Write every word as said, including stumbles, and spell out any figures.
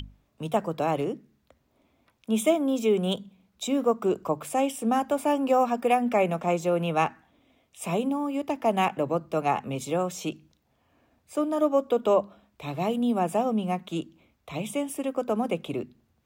見たことある？ にせんにじゅうに 中国国際スマート産業博覧会の会場には、才能豊かなロボットが目白押し。そんなロボットと互いに技を磨き、対戦することもできる。